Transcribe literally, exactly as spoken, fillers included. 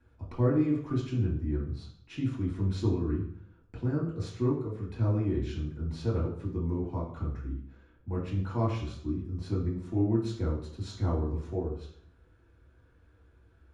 A party of Christian Indians, chiefly from Sillery, planned a stroke of retaliation and set out for the Mohawk country, marching cautiously and sending forward scouts to scour the forest.